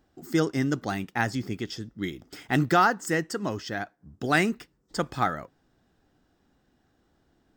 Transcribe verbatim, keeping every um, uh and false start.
fill in the blank as you think it should read. And God said to Moshe, blank to Paro.